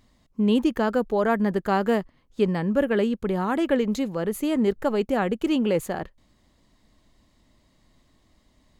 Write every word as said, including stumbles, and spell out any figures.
நீதிக்காக போராடுனதுக்காக என் நண்பர்களை இப்படி ஆடைகளின்றி வரிசையா நிற்க வைத்து அடிக்கறீங்களே சார்.